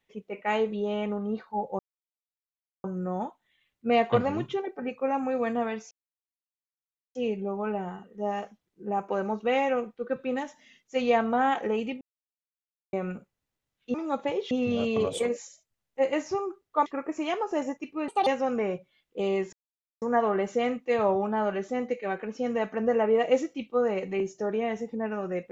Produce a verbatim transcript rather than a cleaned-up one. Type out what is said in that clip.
si te cae bien un hijo o no. Me acordé Ujú. mucho de una película muy buena, a ver si, si luego la, la, la podemos ver, o tú qué opinas. Se llama Lady em, Coming of Age No la y conozco. es, e- es un cómic, creo que se llama, o sea, ese tipo de historias donde es un adolescente o una adolescente que va creciendo y aprende la vida, ese tipo de, de historia, ese género de